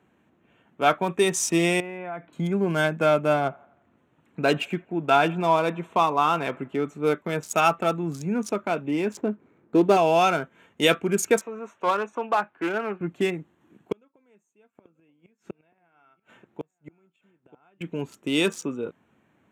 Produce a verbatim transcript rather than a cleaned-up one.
vai acontecer aquilo, né, da, da, da dificuldade na hora de falar, né? Porque você vai começar a traduzir na sua cabeça toda hora. E é por isso que essas histórias são bacanas, porque quando eu comecei a fazer isso, né, a conseguir uma intimidade com os textos,